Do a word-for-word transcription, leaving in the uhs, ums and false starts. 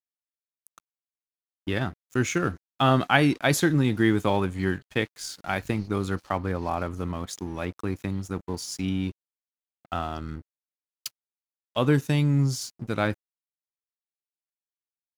Yeah, for sure. Um, I I certainly agree with all of your picks. I think those are probably a lot of the most likely things that we'll see. Um, Other things that I